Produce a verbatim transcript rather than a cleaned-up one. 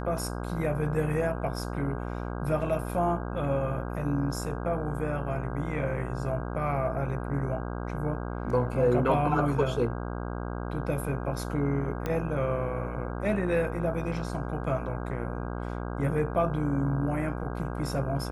pas ce qu'il y avait derrière parce que vers la fin, euh, elle ne s'est pas ouverte à lui, euh, ils n'ont pas allé plus loin, tu vois. Donc, euh, Donc ils n'ont pas apparemment, il a... accroché. Tout à fait, parce que elle, euh, elle, elle, elle avait déjà son copain, donc euh, il n'y avait pas de moyen pour qu'il puisse avancer.